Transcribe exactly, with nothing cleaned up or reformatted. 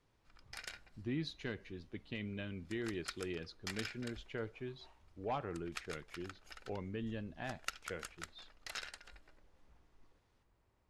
These churches became known variously as Commissioners' Churches, Waterloo Churches, or Million Act Churches.